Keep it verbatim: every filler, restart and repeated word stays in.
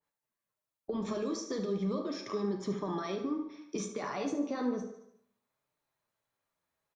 Um Verluste durch Wirbelströme zu vermeiden, ist der Eisenkern des